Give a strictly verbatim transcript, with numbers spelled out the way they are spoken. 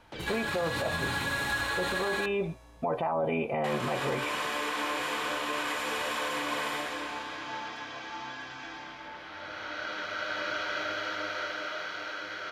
Three processes: fertility, mortality, and migration.